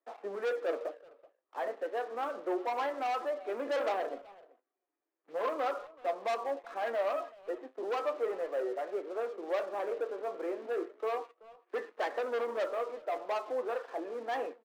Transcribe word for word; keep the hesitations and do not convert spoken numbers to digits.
Stimulate करतात आणि त्याच्यातनं डोपामाइन नावाचं एक केमिकल बाहेर निघतं. म्हणूनच तंबाखू खाणं त्याची सुरुवातच केली नाही पाहिजे, कारण की एकदा सुरुवात झाली तर त्याचं ब्रेन जर इतकं फिट पॅटर्न बनून जातं की तंबाखू जर खाल्ली नाही